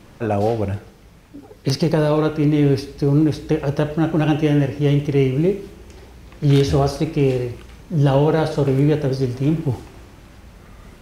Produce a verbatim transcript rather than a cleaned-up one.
la obra? Es que cada obra tiene este, un, este, una, una cantidad de energía increíble y eso hace que la obra sobrevive a través del tiempo.